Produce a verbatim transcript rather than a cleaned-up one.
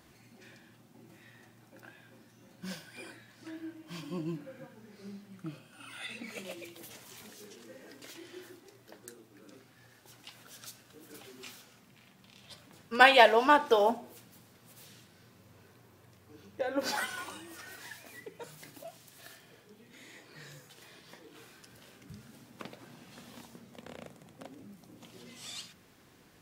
Maya lo mató. Ya lo mató.